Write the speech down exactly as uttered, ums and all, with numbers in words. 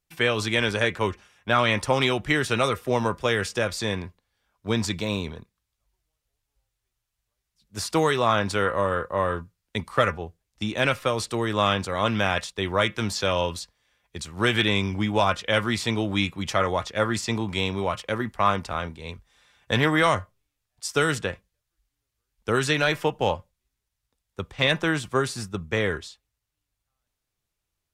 fails again as a head coach. Now Antonio Pierce, another former player, steps in, wins a game. And the storylines are, are, are incredible. The N F L storylines are unmatched. They write themselves. It's riveting. We watch every single week. We try to watch every single game. We watch every primetime game. And here we are. It's Thursday. Thursday night football. The Panthers versus the Bears.